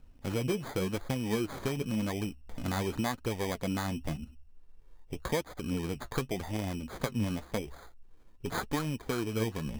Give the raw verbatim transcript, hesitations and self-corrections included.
As I did so, the thing rose straight at me in a leap, and I was knocked over like a ninepin. It clutched at me with its crippled hand and struck me in the face. It spring-floated over me,